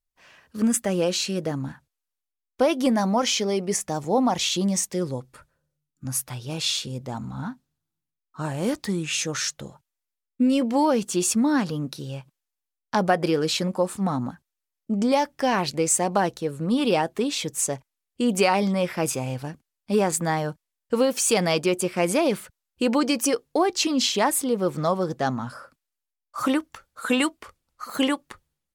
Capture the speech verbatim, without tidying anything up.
в настоящие дома. Пегги наморщила и без того морщинистый лоб. Настоящие дома? А это еще что? «Не бойтесь, маленькие», — ободрила щенков мама. «Для каждой собаки в мире отыщутся идеальные хозяева. Я знаю, вы все найдете хозяев и будете очень счастливы в новых домах». Хлюп, хлюп, хлюп.